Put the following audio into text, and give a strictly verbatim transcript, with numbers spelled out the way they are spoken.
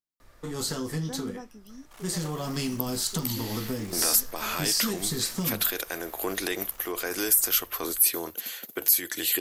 Das Bahaitum vertritt eine grundlegend pluralistische Position bezüglich